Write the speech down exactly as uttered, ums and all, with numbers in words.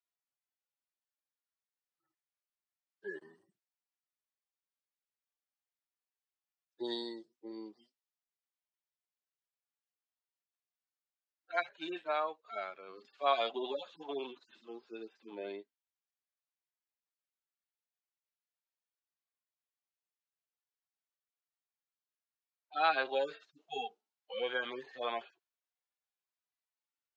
Sim, sim. Ah, que legal, cara. Eu te falar, eu gosto muito de músicas também. Ah, eu gosto, pô, obviamente ela